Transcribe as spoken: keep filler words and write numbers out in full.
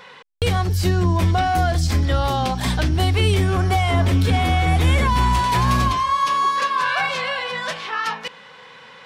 I'm too emotional, or maybe you never get it all.